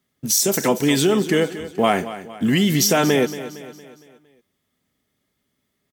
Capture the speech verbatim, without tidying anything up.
dit ça, fait qu'on présume que, ouais, lui, il vit ça à la maison.